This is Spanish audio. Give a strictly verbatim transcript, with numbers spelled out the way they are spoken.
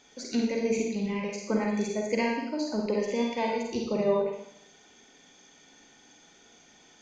interdisciplinares con artistas gráficos, autores teatrales y coreógrafos.